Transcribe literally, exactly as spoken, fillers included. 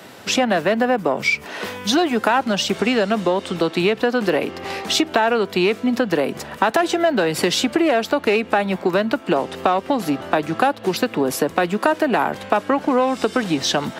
janë e vendeve bosh. Çdo gjykatë në Shqipëri dhe në botë do t'i jepte të drejtë. Shqiptarët do t'i jepnin të drejtë. Ata që mendojnë se Shqipëria është okay pa një kuvend të plot, pa opozit, pa gjykatë kushtetuese, pa gjykatë të lartë, pa prokuror të përgjithshëm,